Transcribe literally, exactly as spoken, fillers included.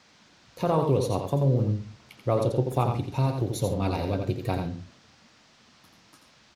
ถ้าเราตรวจสอบข้อมูลเราจะพบความผิดพลาดถูกส่งมาหลายวันติดกัน